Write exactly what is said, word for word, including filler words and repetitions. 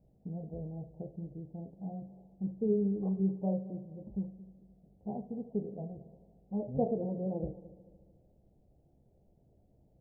You know, very nice technically, and, and see all these both pieces of pink. Actually, just keep it running. I'll stop it all, do another.